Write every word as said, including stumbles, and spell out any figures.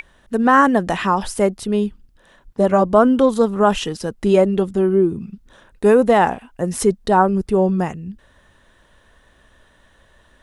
The man of the house said to me, "There are bundles of rushes at the end of the room. Go there and sit down with your men."